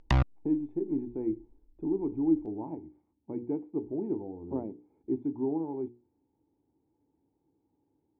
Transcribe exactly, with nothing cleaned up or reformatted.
And it just hit me to say, to live a joyful life. Like, that's the point of all of this. Right. Is to grow in our relationship.